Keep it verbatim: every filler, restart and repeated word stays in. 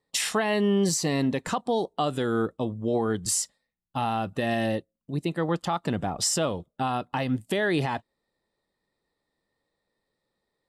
trends and a couple other awards uh, that we think are worth talking about. So uh, I am very happy